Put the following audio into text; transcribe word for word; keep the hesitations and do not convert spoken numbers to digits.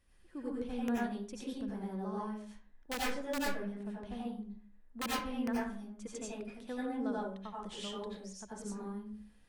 Who would pay money to keep a man alive? What is delivering him from pain? Would pay nothing to take a killing load off the shoulders of his mind.